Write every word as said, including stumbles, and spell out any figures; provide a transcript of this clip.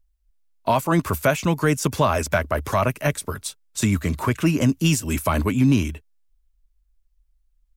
Offering professional-grade supplies backed by product experts so you can quickly and easily find what you need.